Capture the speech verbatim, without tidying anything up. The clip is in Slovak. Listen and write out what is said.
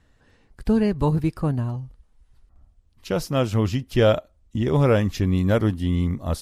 ktoré Boh vykonal. Čas nášho žitia je ohraničený narodením a